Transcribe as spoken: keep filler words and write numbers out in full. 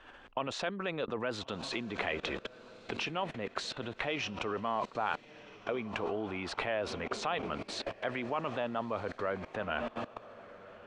On assembling at the residence indicated, the chinovniks had occasion to remark that, owing to all these cares and excitements, every one of their number had grown thinner.